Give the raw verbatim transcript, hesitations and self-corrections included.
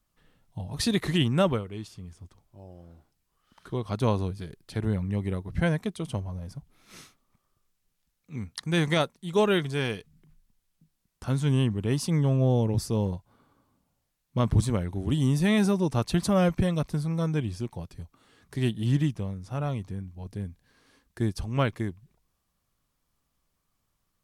어, 확실히 그게 있나 봐요 레이싱에서도. 어. 그걸 가져와서 이제 제로의 영역이라고 표현했겠죠 저 만화에서. 음, 근데 그러니까 이거를 이제 단순히 뭐 레이싱 용어로서만 보지 말고 우리 인생에서도 다 칠천 알피엠 같은 순간들이 있을 것 같아요. 그게 일이든 사랑이든 뭐든 그 정말 그